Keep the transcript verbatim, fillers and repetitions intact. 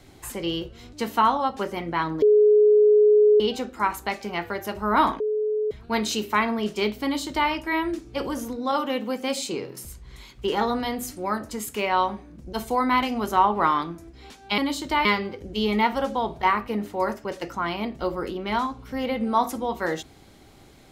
to follow up with inbound leads, engage of prospecting efforts of her own. When she finally did finish a diagram, it was loaded with issues. The elements weren't to scale, the formatting was all wrong, and the inevitable back and forth with the client over email created multiple versions.